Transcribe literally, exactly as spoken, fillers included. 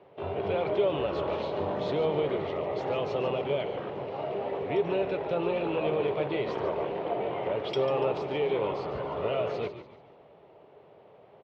Это Артем нас спас. Все выдержал, остался на ногах. Видно, этот тоннель на него не подействовал. Так что он отстреливался, драться.